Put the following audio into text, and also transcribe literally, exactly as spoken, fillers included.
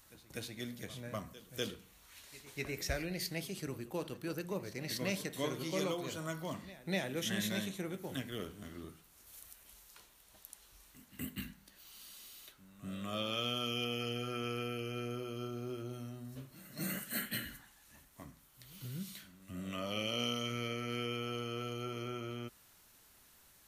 Τεσσαγγελικές. Ναι. Πάμε. Τέλος. Γιατί εξάλλου είναι συνέχεια χειροβικό, το οποίο δεν κόβεται. Είναι συνέχεια το χειροβικό. Κόβεται για λόγους αναγκών. Ναι, αλλιώς ναι, είναι συνέχεια ναι, χειροβικό. Ναι, ακριβώς, ακριβώς. Να... Να...